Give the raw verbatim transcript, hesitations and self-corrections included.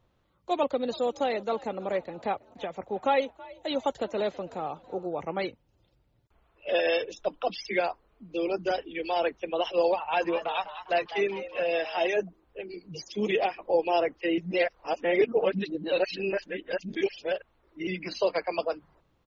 gobolka Minnesota ee dalkan Mareykanka. Jacfar Kuukay ayuu khadka teleefanka ugu waramay. ee isqabqabsiga dawladda iyo maaragtay madaxda wax caadi ah dhaca laakiin hay'ad dastuuri ah oo maaragtay neegal oo diiga soo ka maqan